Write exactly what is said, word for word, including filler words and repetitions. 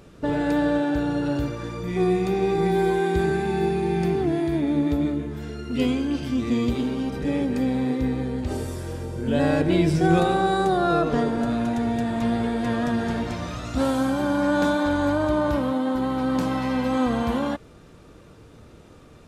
Love is over.